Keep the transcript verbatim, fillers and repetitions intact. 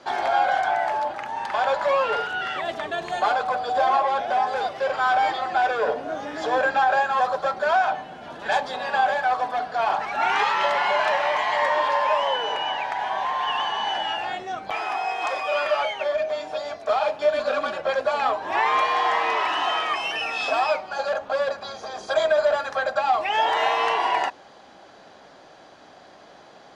మనకు మనకు నిజామాబాద్ టౌన్ లో ఇద్దరు నారాయణలు ఉన్నారు. సూర్యనారాయణ ఒక పక్క, లక్ష్మీనారాయణ ఒక పక్క. హైదరాబాద్ పేరు తీసి భాగ్యనగరం అని పెడతాం. షాద్ నగర్ పేరు తీసి శ్రీనగర్ అని పెడతాం.